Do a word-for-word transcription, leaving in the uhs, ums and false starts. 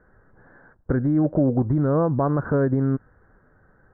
Преди около година баннаха един